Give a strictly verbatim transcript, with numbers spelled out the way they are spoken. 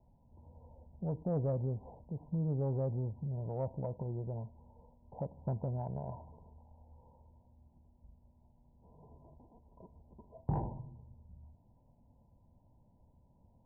With those edges, the smoother those edges, you know, the less likely you're going to catch something on there.